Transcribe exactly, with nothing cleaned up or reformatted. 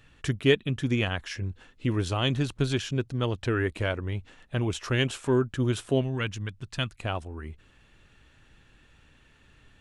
To get into the action, he resigned his position at the military academy and was transferred to his former regiment, the tenth Cavalry.